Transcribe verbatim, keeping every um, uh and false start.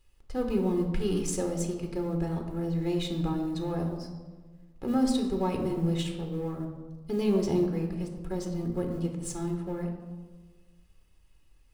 Toby wanted peace so as he could go about the reservation buying his oils, but most of the white men wished for war, and they was angry because the president wouldn't give the sign for it.